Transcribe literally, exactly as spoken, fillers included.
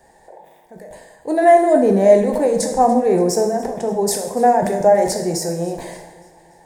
ဟုတ်ကဲ့ဦးနန်းနိုင်တို့အနေနဲ့လူခွေချိုးဖောက်မှုတွေကိုစုံစမ်းဖော်ထုတ်ဖို့ဆိုတော့ခုနကပြောသွားတဲ့အချက်တွေဆိုရင်